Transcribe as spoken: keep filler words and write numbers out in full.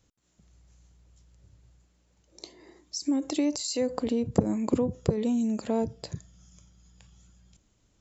смотреть все клипы группы ленинград